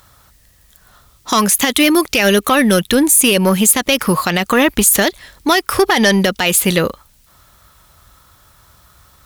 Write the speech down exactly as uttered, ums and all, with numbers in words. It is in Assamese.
সংস্থাটোৱে মোক তেওঁলোকৰ নতুন চি এম অ' হিচাপে ঘোষণা কৰাৰ পিছত মই খুব আনন্দ পাইছিলোঁ।